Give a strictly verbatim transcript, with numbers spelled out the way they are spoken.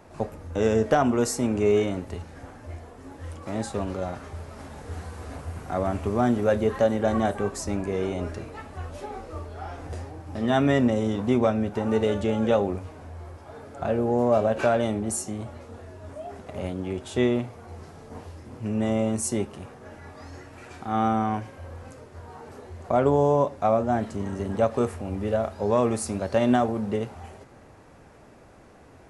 etambula osinga ey'ente ensonga abantu bangi bajettanira nnyo ate okusinga ey'ente. Ennyama eno eriibwa mu mitendera egy'enjawulo. Waliwo abatwala embisi, enjuki n'ensiiki. Waliwo abaga nti nze nja kwefumbira oba oluusi nga talina budde